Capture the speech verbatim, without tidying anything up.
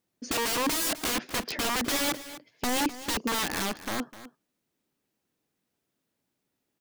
He was a member of fraternity Phi Sigma Alpha.